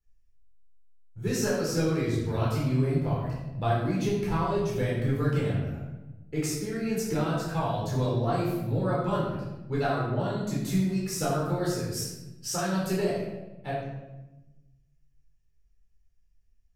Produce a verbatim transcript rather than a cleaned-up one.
This episode is brought to you in part by Regent College, Vancouver, Canada. Experience God's call to a life more abundant with our one to two week summer courses. Sign up today at